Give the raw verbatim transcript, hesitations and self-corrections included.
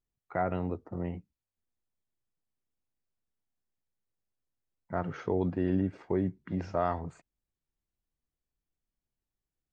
Caramba também. Cara, o show dele foi bizarro, assim.